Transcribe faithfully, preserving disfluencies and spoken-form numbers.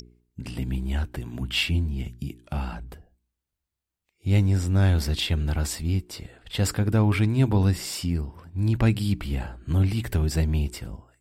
Для меня ты мучение и ад. Я не знаю, зачем на рассвете, в час, когда уже не было сил, не погиб я, но лик твой заметил,